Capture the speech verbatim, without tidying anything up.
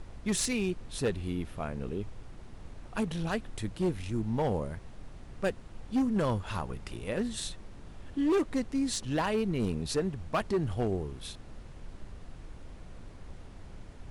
"You see," said he finally, "I'd like to give you more, but you know how it is. Look at these linings and buttonholes.